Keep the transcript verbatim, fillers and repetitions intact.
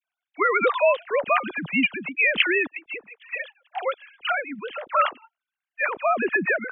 Where were the false robots and pieces? The answer is they didn't exist, of course. Tiny was a problem. Now, Bob is a Democrat.